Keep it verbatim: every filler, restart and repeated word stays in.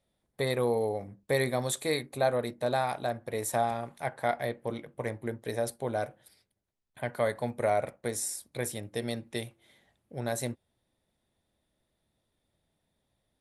Pero, pero digamos que, claro, ahorita la, la empresa acá, eh, por, por ejemplo, Empresas Polar, acaba de comprar pues recientemente unas